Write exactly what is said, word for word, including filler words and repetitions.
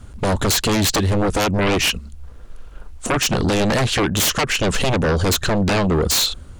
Malchus gazed at him with admiration. Fortunately, an accurate description of Hannibal has come down to us.